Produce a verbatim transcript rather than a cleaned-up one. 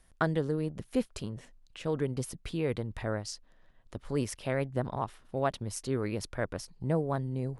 Under Louis the fifteenth, children disappeared in Paris. The police carried them off for what mysterious purpose no one knew.